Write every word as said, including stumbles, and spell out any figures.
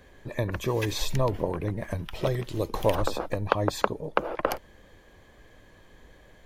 Enjoys snowboarding and played lacrosse in high school.